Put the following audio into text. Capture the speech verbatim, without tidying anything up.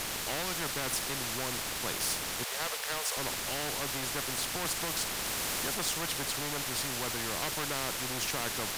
all of your bets in one place. If you have accounts on all of these different sports books, you have to switch between them to see whether you're up or not. You lose track of